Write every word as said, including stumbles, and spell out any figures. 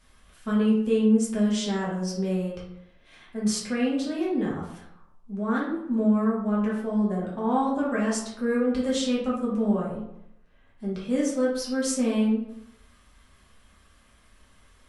Funny things the shadows made, and strangely enough, one more wonderful than all the rest grew into the shape of the boy, and his lips were saying,